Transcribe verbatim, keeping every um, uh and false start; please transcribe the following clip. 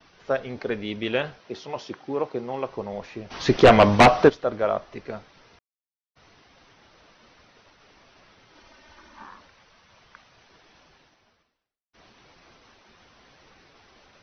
incredibile e sono sicuro che non la conosci. Si chiama Battlestar Galactica.